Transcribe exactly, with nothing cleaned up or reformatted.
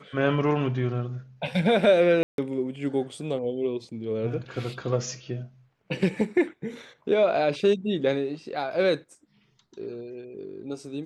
Memur mu diyorlardı. Evet, bu ucu kokusun da memur olsun diyorlardı. Evet, kla- klasik ya. Ya, ya şey değil yani ya evet, e, nasıl diyeyim?